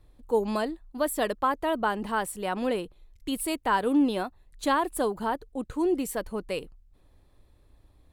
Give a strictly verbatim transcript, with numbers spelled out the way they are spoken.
कोमल व सडपातळ बांधा असल्यामुळे तिचे तारुण्य चारचौघात उठून दिसत होते.